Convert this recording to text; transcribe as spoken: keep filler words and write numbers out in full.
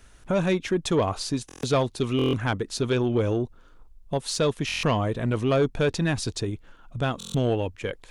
Her hatred to us is the result of long habits of ill will, of selfish pride, and of low pertinacity about small objects.